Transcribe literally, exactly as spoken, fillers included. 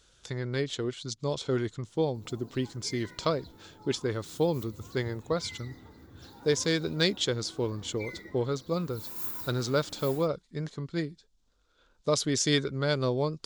thing in nature which does not wholly conform to the preconceived type which they have formed of the thing in question, they say that nature has fallen short, or has blundered, and has left her work incomplete. Thus we see that men are wont